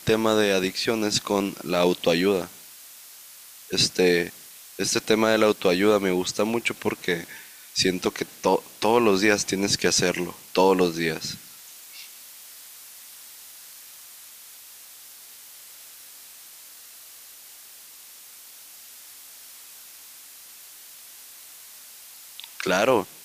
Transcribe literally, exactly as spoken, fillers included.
tema de adicciones con la autoayuda. Este, este tema de la autoayuda me gusta mucho porque siento que to- todos los días tienes que hacerlo, todos los días. Claro,